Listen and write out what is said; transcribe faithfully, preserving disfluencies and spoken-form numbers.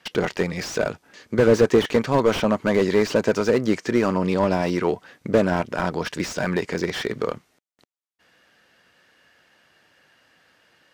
történésszel. Bevezetésként hallgassanak meg egy részletet az egyik trianoni aláíró, Benárd Ágost visszaemlékezéséből.